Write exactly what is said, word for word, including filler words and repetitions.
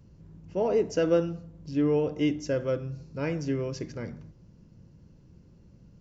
four eight seven zero eight seven nine zero six nine